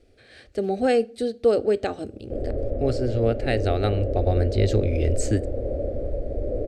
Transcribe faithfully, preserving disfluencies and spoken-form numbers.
怎么会就是对味道很敏感，或是说太早让宝宝们接触语言刺激。